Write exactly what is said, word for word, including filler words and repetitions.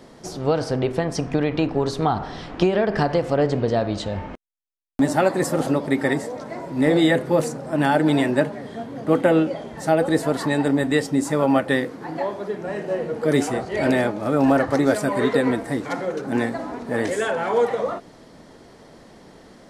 વર્ષ defence security કોર્સમાં કેરળ ખાતે ફરજ બજાવી છે. મેં સાડત્રીસ વર્ષ નોકરી કરીશ નેવી, એરફોર્સ અને આર્મીની અંદર. ટોટલ સાડત્રીસ વર્ષની અંદર મેં દેશની સેવા માટે કરી છે અને હવે હું મારા પરિવાર સાથે રિટાયરમેન્ટ થઈ અને રહીશ.